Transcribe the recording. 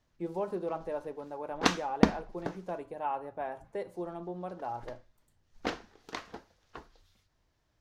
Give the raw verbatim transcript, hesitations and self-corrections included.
Più volte durante la seconda guerra mondiale alcune città dichiarate aperte furono bombardate.